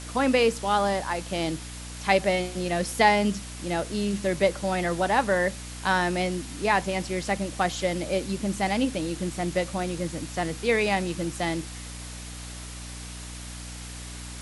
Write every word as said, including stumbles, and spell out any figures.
Coinbase wallet. I can type in, you know, send, you know, E T H or Bitcoin or whatever. Um, and yeah, to answer your second question, it, you can send anything. You can send Bitcoin, you can send, send Ethereum, you can send